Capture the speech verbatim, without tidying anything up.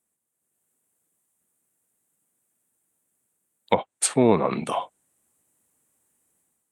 あ、そうなんだ。